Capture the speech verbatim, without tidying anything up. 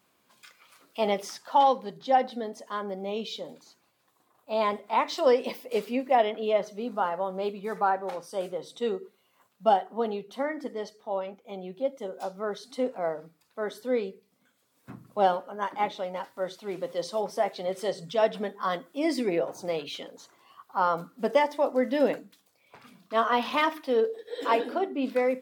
And it's called The Judgments on the Nations. And actually, if, if you've got an E S V Bible, and maybe your Bible will say this too, but when you turn to this point and you get to a verse two or verse three, well, not actually not verse three, but this whole section, it says judgment on Israel's nations. Um, but that's what we're doing. Now, I have to, I could be very